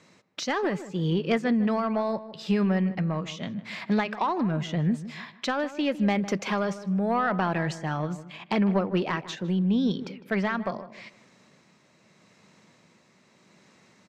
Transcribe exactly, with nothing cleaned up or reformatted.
Jealousy is a normal human emotion. And like all emotions, jealousy is meant to tell us more about ourselves and what we actually need. For example,